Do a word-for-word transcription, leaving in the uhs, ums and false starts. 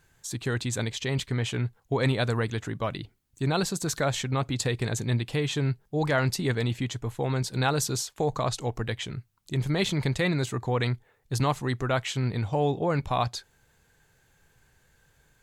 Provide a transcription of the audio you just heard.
Securities and Exchange Commission, or any other regulatory body. The analysis discussed should not be taken as an indication or guarantee of any future performance, analysis, forecast, or prediction. The information contained in this recording is not for reproduction in whole or in part